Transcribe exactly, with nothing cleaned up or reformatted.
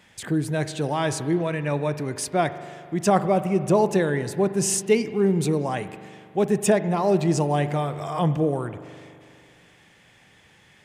Cruise next July, so we want to know what to expect. We talk about the adult areas, what the staterooms are like, what the technologies are like on, on board.